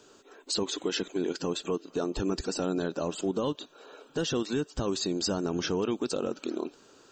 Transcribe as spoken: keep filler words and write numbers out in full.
სოქს უკვე შექმნილი აქვს თავის პროდუქტი, ანუ თემატიკას არანაირად არ ზღუდავთ და შეუძლიათ თავისი მზა ნამუშევარი უკვე წარადგინონ.